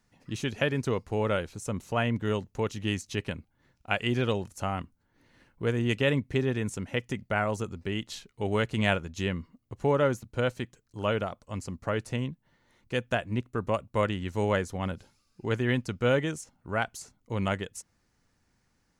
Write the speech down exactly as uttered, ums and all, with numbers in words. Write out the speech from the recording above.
You should head into a Porto for some flame-grilled Portuguese chicken. I eat it all the time. Whether you're getting pitted in some hectic barrels at the beach or working out at the gym, a Porto is the perfect load-up on some protein. Get that Nick Brabot body you've always wanted, whether you're into burgers, wraps or nuggets.